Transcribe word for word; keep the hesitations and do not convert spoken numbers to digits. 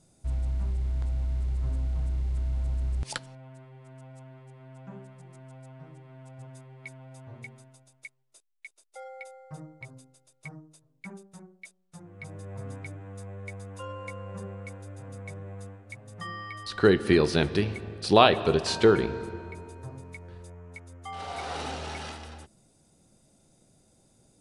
This crate feels empty. It's light, but it's sturdy.